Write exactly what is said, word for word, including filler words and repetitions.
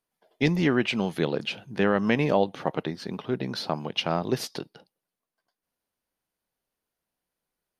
In the original village there are many old properties including some which are listed.